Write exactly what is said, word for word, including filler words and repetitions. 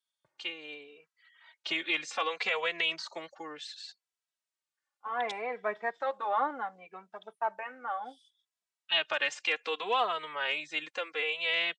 Que, que eles falam que é o Enem dos concursos. Ah, é? Vai ter todo ano, amiga? Eu não tava sabendo, não. É, parece que é todo ano, mas ele também é